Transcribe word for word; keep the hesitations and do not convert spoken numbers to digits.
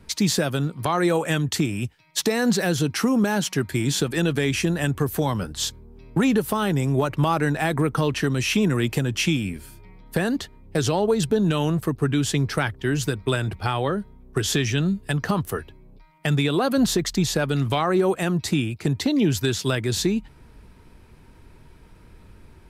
sixty-seven Vario M T stands as a true masterpiece of innovation and performance, redefining what modern agriculture machinery can achieve. Fendt has always been known for producing tractors that blend power, precision, and comfort, and the eleven sixty-seven Vario M T continues this legacy